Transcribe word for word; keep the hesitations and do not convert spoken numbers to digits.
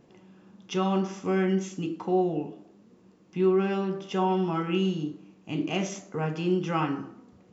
John Fearns Nicoll Beurel Jean Marie and S Rajendran